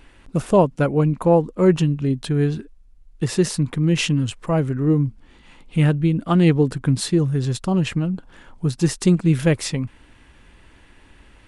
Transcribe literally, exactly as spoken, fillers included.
The thought that when called urgently to his assistant commissioner's private room, he had been unable to conceal his astonishment was distinctly vexing.